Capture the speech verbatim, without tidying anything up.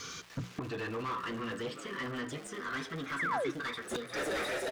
Unter der Nummer hundertsechzehn, hundertsiebzehn erreicht man den Kassenplatz nicht mit Einschlag zehn.